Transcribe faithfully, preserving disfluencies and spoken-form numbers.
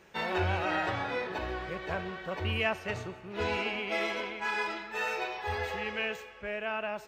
que tanto te hace sufrir. Si me esperaras